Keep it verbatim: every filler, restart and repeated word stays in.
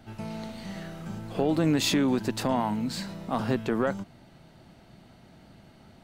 Holding the shoe with the tongs, I'll hit direct